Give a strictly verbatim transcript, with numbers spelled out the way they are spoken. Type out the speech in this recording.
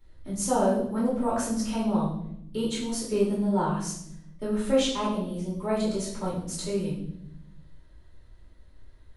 And so, when the paroxysms came on, each more severe than the last, there were fresh agonies and greater disappointments to him.